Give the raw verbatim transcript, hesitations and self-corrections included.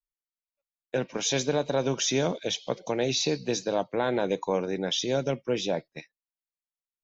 El procés de la traducció es pot conèixer des de la plana de coordinació del projecte.